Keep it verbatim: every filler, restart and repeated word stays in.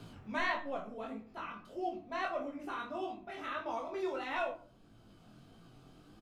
แม่ปวดหัวถึงสามทุ่มแม่ปวดหัวถึงสามทุ่มไปหาหมอก็ไม่อยู่แล้ว